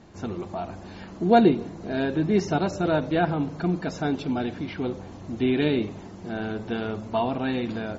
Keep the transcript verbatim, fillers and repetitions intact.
سلو لپاره. ولی د دې سره سره بیا هم کم کسان چې معرفي شول ډیری د باور رایې له